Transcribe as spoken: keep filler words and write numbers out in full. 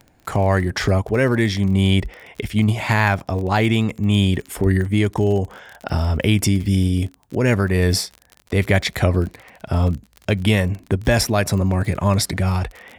car, your truck, whatever it is you need. If you have a lighting need for your vehicle, um, A T V, whatever it is, they've got you covered. Um, again, the best lights on the market, honest to God.